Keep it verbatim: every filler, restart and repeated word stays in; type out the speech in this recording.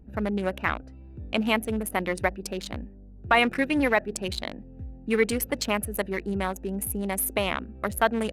from a new account, enhancing the sender's reputation. By improving your reputation, you reduce the chances of your emails being seen as spam or suddenly